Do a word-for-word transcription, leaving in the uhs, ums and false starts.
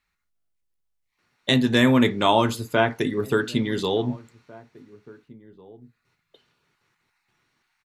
And did anyone acknowledge the fact that you were thirteen years old?